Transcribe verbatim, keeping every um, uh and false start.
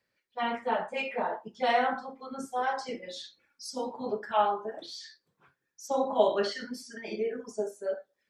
Plankton tekrar iki ayağın topuğunu sağa çevir. Sol kolu kaldır. Sol kol başının üstüne ileri uzasın.